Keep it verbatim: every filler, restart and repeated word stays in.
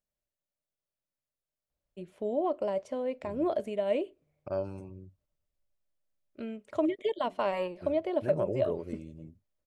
Nhảy phố hoặc là chơi cá Ừ. ngựa gì đấy. Ờm, Ừm, không nhất thiết là phải ừ. không nhất thiết là Nếu phải mà uống uống rượu. rượu thì